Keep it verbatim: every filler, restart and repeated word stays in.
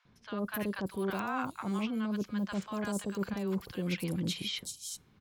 to karykatura, a może nawet metafora tego kraju, w którym żyjemy dziś.